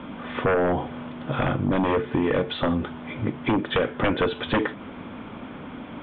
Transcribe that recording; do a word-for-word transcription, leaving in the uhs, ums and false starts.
for uh, many of the Epson inkjet printers, particularly